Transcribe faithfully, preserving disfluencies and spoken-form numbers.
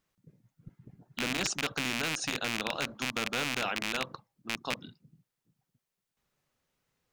لم يسبق لنانسي أن رأت ذبابان عملاق من قبل.